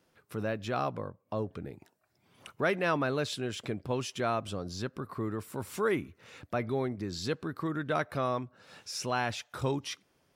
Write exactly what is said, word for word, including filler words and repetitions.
for that job or opening. Right now, my listeners can post jobs on ZipRecruiter for free by going to ZipRecruiter.com slash Coach